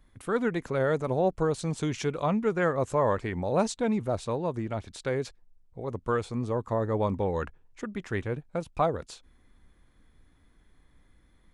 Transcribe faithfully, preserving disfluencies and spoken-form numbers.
It further declared that all persons who should under their authority molest any vessel of the United States, or the persons or cargo on board, should be treated as pirates.